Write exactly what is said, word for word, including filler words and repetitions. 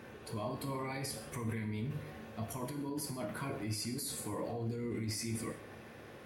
To authorize programming, a portable smart card is used for older receivers.